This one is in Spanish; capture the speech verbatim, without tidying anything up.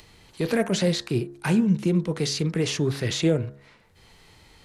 Y otra cosa es que hay un tiempo que es siempre sucesión.